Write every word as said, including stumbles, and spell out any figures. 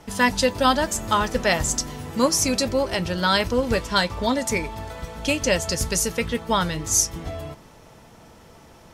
Manufactured products are the best, most suitable and reliable with high quality, caters to specific requirements.